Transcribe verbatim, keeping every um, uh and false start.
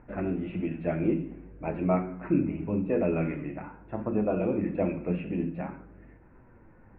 하는 이십일 장이 마지막 큰 네 번째 단락입니다. 첫 번째 단락은 일 장부터 십일 장.